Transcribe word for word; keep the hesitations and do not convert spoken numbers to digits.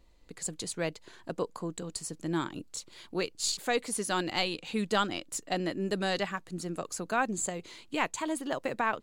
because I've just read a book called Daughters of the Night, which focuses on a whodunit, and the murder happens in Vauxhall Gardens. So, yeah, tell us a little bit about